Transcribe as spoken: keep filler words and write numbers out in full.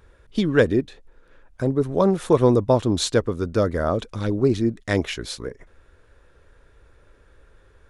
He read it, and with one foot on the bottom step of the dugout, I waited anxiously.